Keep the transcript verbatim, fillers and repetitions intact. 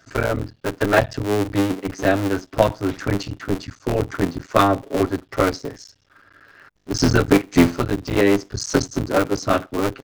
confirmed that the matter will be examined as part of the twenty twenty-four twenty-five audit process. This is a victory for the D A's persistent oversight work